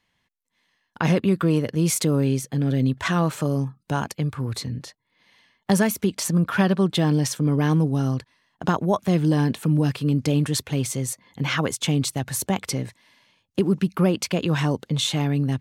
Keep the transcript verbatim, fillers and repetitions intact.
I hope you agree that these stories are not only powerful, but important. As I speak to some incredible journalists from around the world about what they've learned from working in dangerous places and how it's changed their perspective, it would be great to get your help in sharing their